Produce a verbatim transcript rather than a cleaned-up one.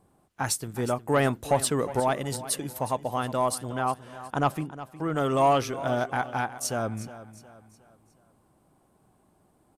Aston Villa. Graham Potter at Brighton isn't too far behind Arsenal now. And I think Bruno Lage uh, at, at um,